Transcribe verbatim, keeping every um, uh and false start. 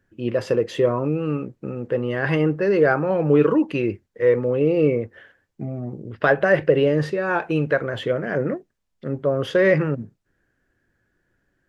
y la selección mm, tenía gente, digamos, muy rookie, eh, muy mm, falta de experiencia internacional, ¿no? Entonces, mm,